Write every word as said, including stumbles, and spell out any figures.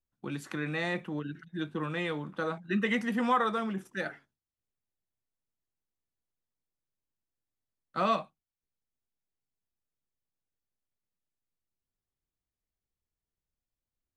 والسكرينات والالكترونيه والبتاع ده اللي انت جيت لي فيه مره ده يوم الافتتاح. اه.